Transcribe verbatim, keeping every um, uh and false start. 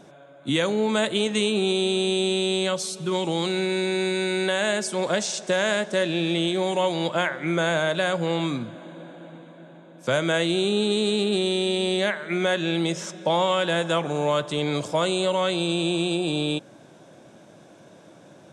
يومئذ يصدر الناس أشتاتا ليروا أعمالهم فمن يعمل مثقال ذرة خيرا